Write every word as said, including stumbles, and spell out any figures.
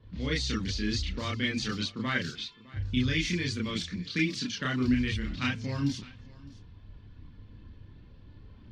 voice services to broadband service providers. Elation is the most complete subscriber management platform